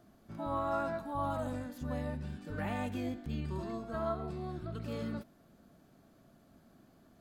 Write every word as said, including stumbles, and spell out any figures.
Poor quarters where the ragged people go looking